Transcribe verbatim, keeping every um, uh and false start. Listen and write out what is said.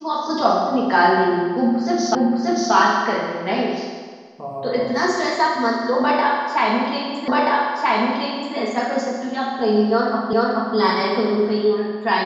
वो आपको जॉब से निकाल देंगे, वो सिर्फ वो सिर्फ बात करेंगे, राइट? तो हाँ इतना स्ट्रेस आप मत लो, बट आप साइमल्टेनियसली बट आप साइमल्टेनियसली ऐसा कर सकते हो कि आप कहीं और अपने और अप्लाई करो, कहीं और ट्राई